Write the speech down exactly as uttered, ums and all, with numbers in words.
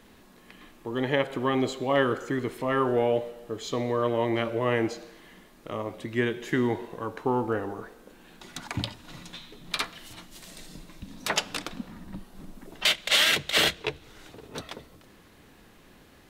We're going to have to run this wire through the firewall or somewhere along that lines uh, to get it to our programmer.